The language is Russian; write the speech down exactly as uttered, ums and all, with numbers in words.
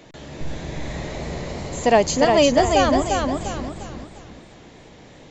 Срочно выйду замуж.